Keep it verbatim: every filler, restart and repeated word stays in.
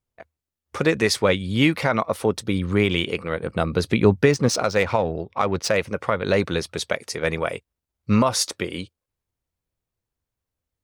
put it this way, you cannot afford to be really ignorant of numbers, but your business as a whole, I would say from the private labeler's perspective anyway, must be